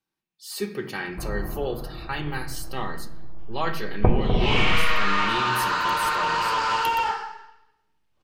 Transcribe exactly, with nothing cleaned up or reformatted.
Supergiants are evolved high-mass stars, larger and more luminous than main-circle stars.